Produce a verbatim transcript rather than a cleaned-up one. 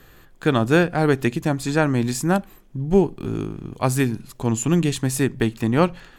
kınadı. Elbette ki Temsilciler Meclisi'nden bu e, azil konusunun geçmesi bekleniyor.